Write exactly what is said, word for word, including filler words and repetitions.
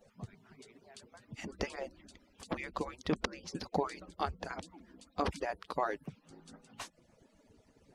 And then we are going to place the coin on top of that card.